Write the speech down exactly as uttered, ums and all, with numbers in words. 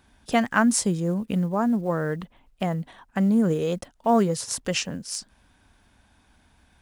can answer you in one word and annihilate all your suspicions.